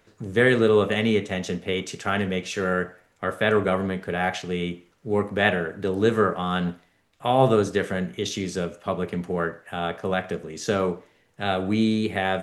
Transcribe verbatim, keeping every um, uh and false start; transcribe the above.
very little of any attention paid to trying to make sure our federal government could actually work better, deliver on all those different issues of public import uh, collectively. So uh, we have